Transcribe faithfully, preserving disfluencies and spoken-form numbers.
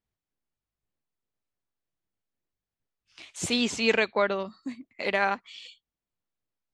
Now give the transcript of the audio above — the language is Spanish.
Sí, sí, recuerdo. Era